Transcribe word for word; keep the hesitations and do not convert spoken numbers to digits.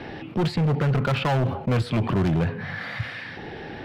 pur și simplu pentru că așa au mers lucrurile.